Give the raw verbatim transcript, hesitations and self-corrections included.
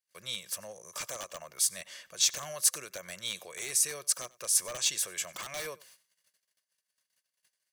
にその方々のですね時間を作るためにこう衛星を使った素晴らしいソリューションを考えよう